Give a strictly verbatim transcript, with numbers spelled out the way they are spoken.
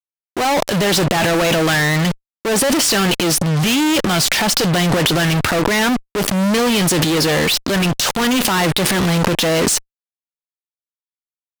Well, there's a better way to learn. Rosetta Stone is the most trusted language learning program with millions of users learning twenty-five different languages.